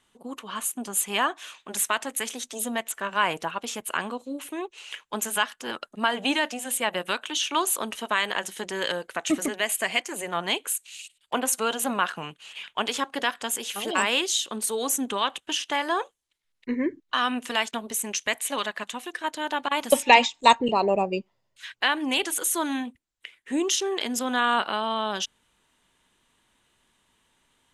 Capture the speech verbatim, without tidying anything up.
Gut, wo hast 'n das her? Und es war tatsächlich diese Metzgerei. Da habe ich jetzt angerufen und sie sagte: „Mal wieder dieses Jahr wäre wirklich Schluss und für Weihn also für de äh, Quatsch, für Silvester hätte sie noch nix und das würde sie machen.“ Und ich habe gedacht, dass ich Oh. Fleisch und Soßen dort bestelle, Mhm. ähm, vielleicht noch 'n bisschen Spätzle oder Kartoffelgratin dabei. So Das Fleischplatten dann oder wie? ähm, ne, das ist so 'n Hühnchen in so 'ner, äh